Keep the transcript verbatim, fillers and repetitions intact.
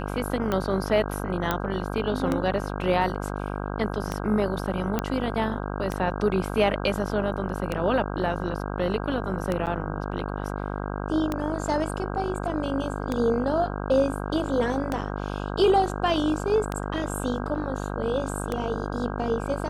existen, no son sets ni nada por el estilo, son lugares reales. Entonces me gustaría mucho ir allá, pues a turistear esas zonas donde se grabó la, las, las películas, donde se grabaron las películas. Sí, no, ¿sabes qué país también es lindo? Es Irlanda. Y los países así como Suecia y, y países